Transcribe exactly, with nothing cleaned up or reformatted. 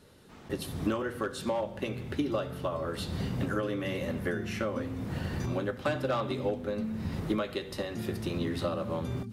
It's noted for its small pink pea-like flowers in early May and very showy. When they're planted out in the open, you might get ten, fifteen years out of them.